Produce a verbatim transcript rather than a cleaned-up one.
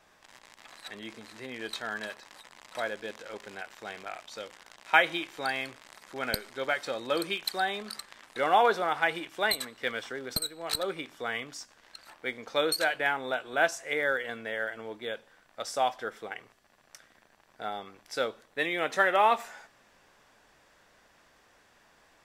and you can continue to turn it quite a bit to open that flame up. So high heat flame. If we want to go back to a low heat flame, we don't always want a high heat flame in chemistry. We sometimes want low heat flames. We can close that down and let less air in there, and we'll get a softer flame. Um, so then you want to turn it off.